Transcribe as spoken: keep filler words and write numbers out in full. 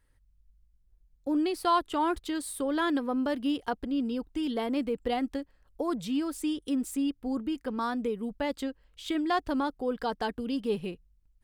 उन्नी सौ चौंठ च सोलां नवंबर गी अपनी नियुक्ति लैने दे परैंत्त, ओह् जी ओ सी इन सी पूरबी कमान दे रूपै च शिमला थमां कोलकाता टुरी गे हे।